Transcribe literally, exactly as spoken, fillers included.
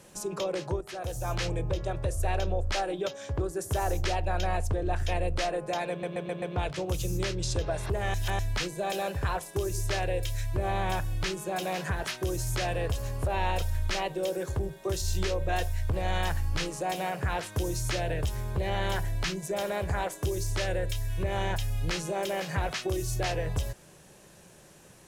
این کار گذر زمونه بگم پسر مفبره یا دوز سر گردن است بالاخره در دهن مردمو که نمیشه بس نه میزنن حرف پشت سرت نه میزنن حرف پشت سرت فرق نداره خوب باشی یا بد نه میزنن حرف پشت سرت نه میزنن حرف پشت سرت نه میزنن حرف پشت سرت